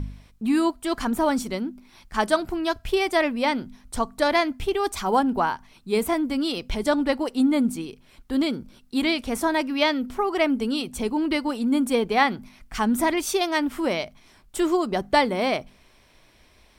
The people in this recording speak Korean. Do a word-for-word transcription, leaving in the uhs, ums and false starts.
뉴욕주 감사원실은 가정폭력 피해자를 위한 적절한 필요 자원과 예산 등이 배정되고 있는지 또는 이를 개선하기 위한 프로그램 등이 제공되고 있는지에 대한 감사를 시행한 후에 추후 몇 달 내에